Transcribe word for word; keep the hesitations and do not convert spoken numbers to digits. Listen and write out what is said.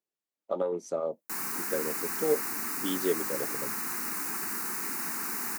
アナウンサーみたいな子と ディージェー みたいな子が